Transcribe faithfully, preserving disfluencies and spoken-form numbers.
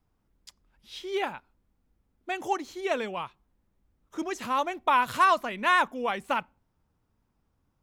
เหี้ยแม่งโคตรเหี้ยเลยว่ะคือเมื่อเช้าแม่งปาข้าวใส่หน้ากูไอ้สัตว์